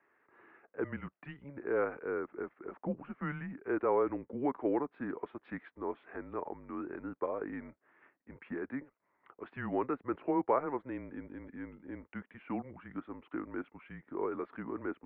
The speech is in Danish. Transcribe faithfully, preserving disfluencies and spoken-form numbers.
at melodien er, er, er, er god selvfølgelig, at der er nogle gode akkorder til, og så teksten også handler om noget andet, bare en, en pjat, ikke? Og Stevie Wonder, man tror jo bare, han var sådan en, en, en, en, en dygtig soulmusiker, som skrev en masse musik, og, eller skriver en masse